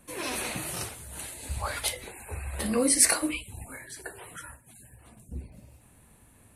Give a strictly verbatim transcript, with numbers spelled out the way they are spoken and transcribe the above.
What? The noise is coming. Where is it coming from?